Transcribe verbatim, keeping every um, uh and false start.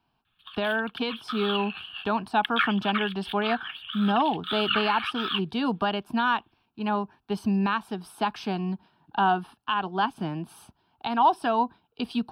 there are kids who don't suffer from gender dysphoria. No, they, they absolutely do. But it's not, you know, this massive section of adolescence. And also, if you